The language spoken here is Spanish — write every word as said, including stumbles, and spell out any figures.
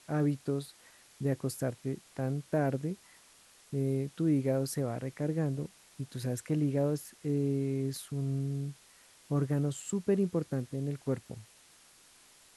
hábitos de acostarte tan tarde, eh, tu hígado se va recargando y tú sabes que el hígado es, eh, es un órgano súper importante en el cuerpo.